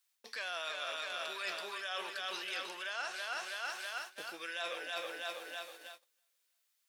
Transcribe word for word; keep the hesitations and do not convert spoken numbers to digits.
que puguem cobrar el que podria cobrar, ho cobrarà